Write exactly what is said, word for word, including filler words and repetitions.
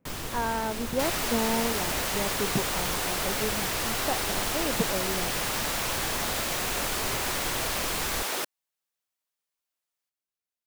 Uh, we didn't know like we have to book a hotel, but we had we thought that eh we book earlier.